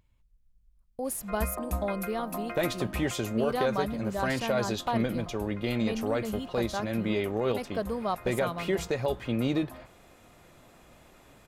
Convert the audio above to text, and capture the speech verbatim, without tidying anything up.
ਉਸ ਬੱਸ ਨੂੰ ਆਉਂਦਿਆਂ ਵੇਖ Thanks to Pierce's work ethic and the franchise's commitment to regaining its rightful place in N B A royalty, they got Pierce the help he needed